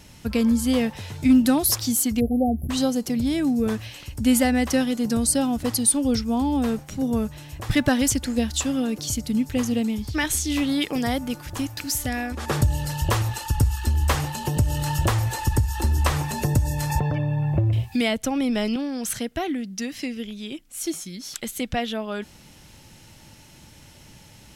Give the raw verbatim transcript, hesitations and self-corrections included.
organisé une danse qui s'est déroulée en plusieurs ateliers où euh, des amateurs et des danseurs en fait se sont rejoints euh, pour euh, préparer cette ouverture euh, qui s'est tenue place de la mairie. Merci Julie, on a hâte d'écouter tout ça. Mais attends, mais Manon, on serait pas le deux février ? Si si. C'est pas genre... Euh,